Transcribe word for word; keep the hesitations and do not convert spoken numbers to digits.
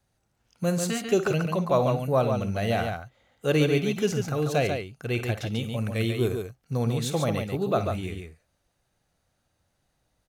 मोनसे गोख्रों कम्पाउन्ड वाल मोननाया ओरैबायदि गोजोनथाव जाय रैखाथिनि अनगायैबो न'नि समायनायखौबो बांहोयो।